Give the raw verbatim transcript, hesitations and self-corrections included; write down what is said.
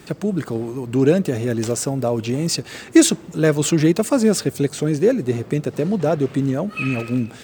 pública, ou durante a realização da audiência. Isso leva o sujeito a fazer as reflexões dele, de repente até mudar de opinião em algum